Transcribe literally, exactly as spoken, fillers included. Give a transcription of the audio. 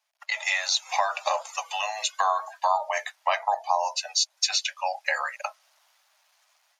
It is part of the Bloomsburg-Berwick Micropolitan Statistical Area.